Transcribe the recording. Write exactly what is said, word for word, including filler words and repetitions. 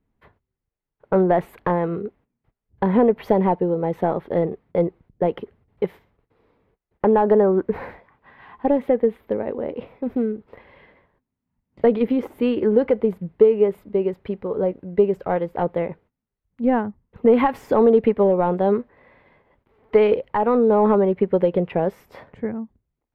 unless I'm one hundred percent happy with myself, and, and like, if I'm not gonna, how do I say this the right way? Like, if you see, look at these biggest, biggest people, like, biggest artists out there. Yeah. They have so many people around them. They, I don't know how many people they can trust. True.